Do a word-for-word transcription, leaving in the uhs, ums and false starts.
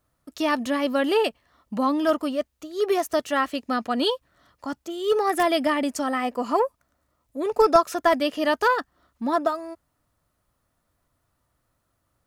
Cab ड्राइभरले बङ्गलोरको यति व्यस्त ट्राफिकमा पनि कति मजाले गाडी चलाएको हौ! उनको दक्षता देखेर त म दङ्ग